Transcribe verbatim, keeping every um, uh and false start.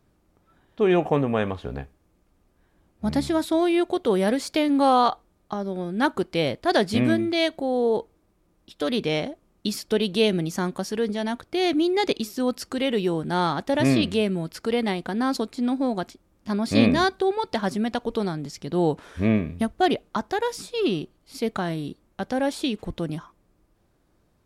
と喜んでもらいますよね。私はそういうことをやる視点があのなくて、ただ自分でこう、うん、一人で椅子取りゲームに参加するんじゃなくて、みんなで椅子を作れるような新しいゲームを作れないかな、うん、そっちの方が楽しいなと思って始めたことなんですけど、うん、やっぱり新しい世界、新しいことに